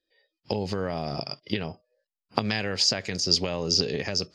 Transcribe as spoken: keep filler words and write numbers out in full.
over, uh, you know, a matter of seconds, as well as it has a